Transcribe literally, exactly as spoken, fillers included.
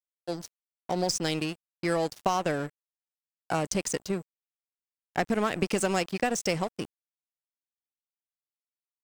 almost ninety-year-old father uh, takes it too. I put him on because I'm like, you got to stay healthy.